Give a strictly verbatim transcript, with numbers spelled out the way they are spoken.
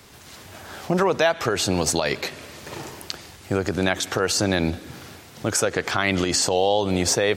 Wonder what that person was like. You look at the next person and looks like a kindly soul, and you say,